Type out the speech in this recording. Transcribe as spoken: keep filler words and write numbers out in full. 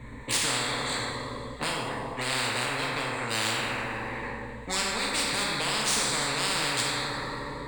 When we become boss of our lives,